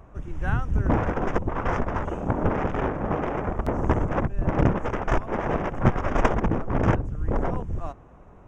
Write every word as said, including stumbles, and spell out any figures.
Looking down third approach.